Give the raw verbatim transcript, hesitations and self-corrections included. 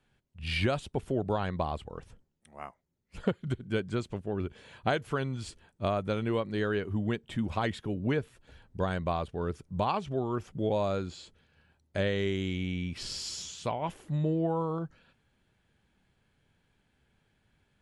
just before Brian Bosworth. Wow. Just before. I had friends uh, that I knew up in the area who went to high school with Brian Bosworth. Bosworth was a sophomore